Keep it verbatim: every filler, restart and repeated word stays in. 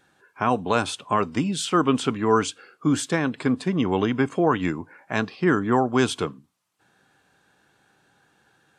How blessed are these servants of yours who stand continually before you and hear your wisdom.